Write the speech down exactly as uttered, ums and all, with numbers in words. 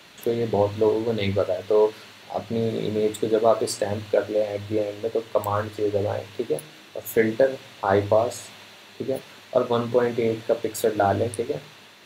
तो ये बहुत लोगों को नहीं पता है। तो अपनी इमेज को जब आप स्टैम्प कर लें एट दी एंड में तो कमांड से दबाएं, ठीक है, और फिल्टर हाई पास, ठीक है, और वन पॉइंट एट का पिक्सल डालें, ठीक है।